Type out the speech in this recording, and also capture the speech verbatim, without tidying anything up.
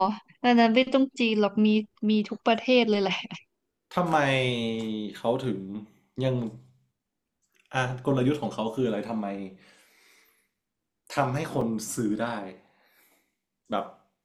อันนั้นไม่ต้องจีนหรอกมีมีทุกประเทศเลยแหละ ทำไมเขาถึงยังอ่ะกลยุทธ์ของเขาคืออะไรทำไมทำให้คนซื้อได้แบบ